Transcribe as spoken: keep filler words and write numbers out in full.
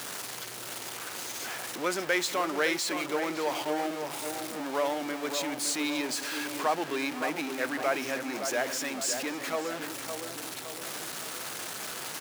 It wasn't based on race, so you go into a home in Rome and what you would see is probably, maybe everybody had the exact same skin color.